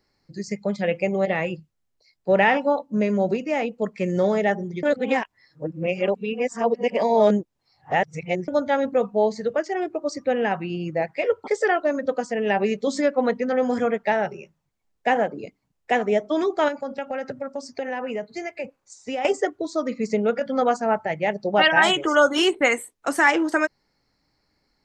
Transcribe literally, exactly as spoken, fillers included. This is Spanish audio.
Tú dices, cónchale, que no era ahí. Por algo me moví de ahí porque no era donde yo creo que ya. Pues me dijeron, "Mire, esa de que on, así que encontrar mi propósito. ¿Cuál será mi propósito en la vida? ¿Qué, es lo- qué será lo que me toca hacer en la vida? Y tú sigues cometiendo los mismos errores cada día, cada día, cada día. Tú nunca vas a encontrar cuál es tu propósito en la vida. Tú tienes que, si ahí se puso difícil, no es que tú no vas a batallar, tú Pero ahí tú batallas. lo dices, o sea, ahí justamente